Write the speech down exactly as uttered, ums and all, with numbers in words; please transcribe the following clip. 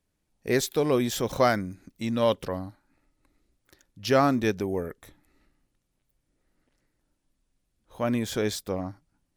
Esto lo hizo Juan y no otro. John did the work. Juan hizo esto,